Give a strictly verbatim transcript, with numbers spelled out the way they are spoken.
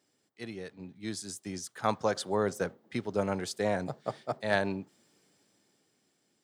idiot and uses these complex words that people don't understand. And